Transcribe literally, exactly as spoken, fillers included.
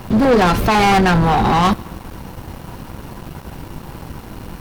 เบื่อแฟนอะหมอ